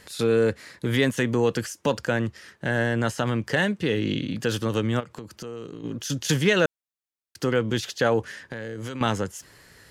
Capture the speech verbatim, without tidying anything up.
czy więcej było tych spotkań na samym kempie i też w Nowym Jorku, kto, czy, czy wiele, które byś chciał wymazać?